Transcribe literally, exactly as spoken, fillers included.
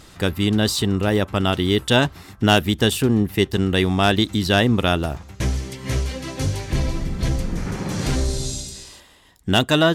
Gavina sy ny ray ampana rehetra na vita sony ny fetin'ny ray omaly izahay mirala. Nankalaza